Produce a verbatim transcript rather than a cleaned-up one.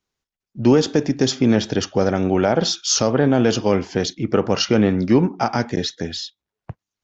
Dues petites finestres quadrangulars s'obren a les golfes i proporcionen llum a aquestes.